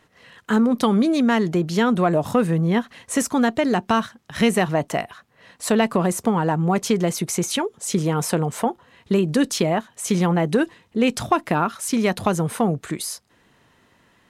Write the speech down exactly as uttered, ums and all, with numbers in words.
Un montant minimal des biens doit leur revenir, c'est ce qu'on appelle la part réservataire. Cela correspond à la moitié de la succession, s'il y a un seul enfant, les deux tiers, s'il y en a deux, les trois quarts, s'il y a trois enfants ou plus.